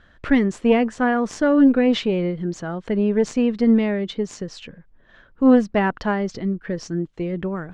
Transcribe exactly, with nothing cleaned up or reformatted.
Prince the exile so ingratiated himself that he received in marriage his sister, who was baptized and christened Theodora.